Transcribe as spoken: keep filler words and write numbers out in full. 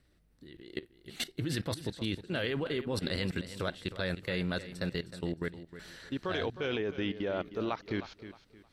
it, it was impossible to use. No, it, it wasn't a hindrance to actually playing the game as intended at all, really. You brought it up earlier, the uh, the lack of